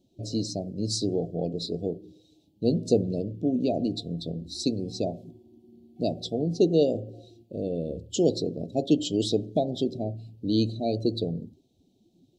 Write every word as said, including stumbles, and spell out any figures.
际上你死我活的时候，人怎能不压力重重，心灵下浮？那从这个呃作者呢，他就求神帮助他离开这种